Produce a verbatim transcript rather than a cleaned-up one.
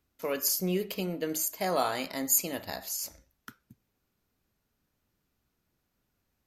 for its New Kingdom stelae and cenotaphs.